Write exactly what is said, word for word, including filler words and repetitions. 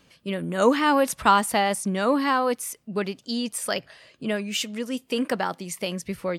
you know, know how it's processed, know how it's, what it eats. Like, you know, you should really think about these things before